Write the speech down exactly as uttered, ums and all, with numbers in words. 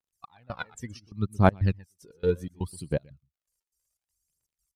eine einzige Stunde Zeit hättest, äh, sie loszuwerden.